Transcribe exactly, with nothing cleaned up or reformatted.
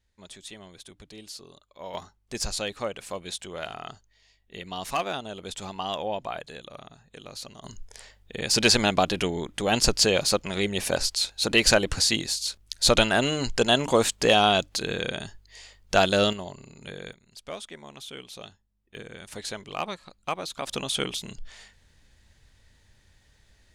femogtyve timer, hvis du er på deltid, og det tager så ikke højde for, hvis du er øh, meget fraværende, eller hvis du har meget overarbejde, eller, eller sådan noget. Øh, så det er simpelthen bare det, du, du er ansat til, og så er den rimelig fast. Så det er ikke særlig præcist. Så den anden, den anden grøft, det er, at øh, der er lavet nogle øh, spørgeskemaundersøgelser, øh, for eksempel arbejdskraftundersøgelsen,